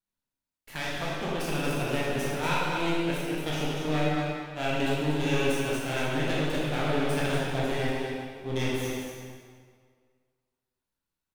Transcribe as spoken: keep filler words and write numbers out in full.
kein Cockpit ist, sondern dass da sehr viel Sprache geht, dass die Infrastruktur äh, nicht gut ist, dass da im Hintergrund der Cloud-Center quasi, wo jetzt